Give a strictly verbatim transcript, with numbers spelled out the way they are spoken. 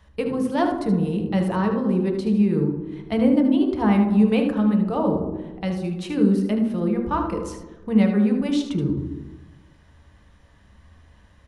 It was left to me, as I will leave it to you, and in the meantime you may come and go, as you choose, and fill your pockets, whenever you wish to.